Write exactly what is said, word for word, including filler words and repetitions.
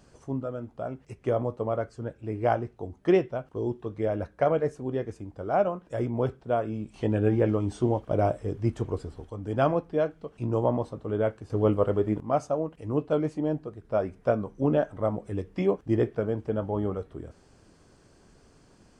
fundamental es que vamos a tomar acciones legales concretas, producto que a las cámaras de seguridad que se instalaron, ahí muestra y generarían los insumos para eh, dicho proceso. Condenamos este acto y no vamos a tolerar que se vuelva a repetir más aún en un establecimiento que está dictando un ramo electivo directamente en apoyo a los estudiantes.